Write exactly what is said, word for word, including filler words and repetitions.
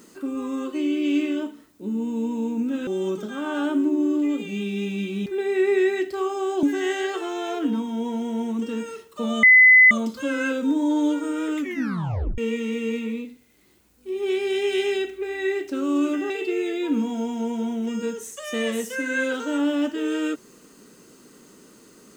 courir ou me faudra mourir. Plutôt vers l'onde contre mon regret, et plutôt le du monde cessera de